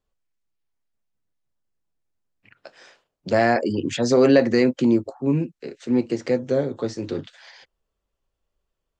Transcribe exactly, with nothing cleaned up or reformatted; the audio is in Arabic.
ده ي- مش عايز اقول لك، ده يمكن يكون فيلم الكيت كات ده كويس انت قلت.